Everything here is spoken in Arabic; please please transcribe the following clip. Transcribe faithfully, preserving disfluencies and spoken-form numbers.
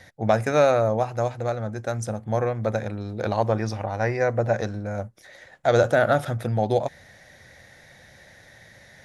وبعد كده واحدة واحدة بقى لما بديت أنزل أتمرن بدأ ال- العضل يظهر عليا، بدأ ال... بدأت أنا أفهم في الموضوع.